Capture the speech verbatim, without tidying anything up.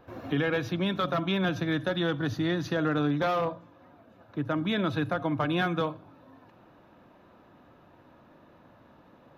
El agradecimiento también al secretario de Presidencia, Álvaro Delgado, que también nos está acompañando.